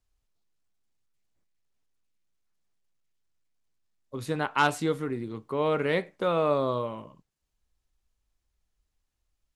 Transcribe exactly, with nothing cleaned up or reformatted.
Opción A, ácido fluorhídrico. Correcto.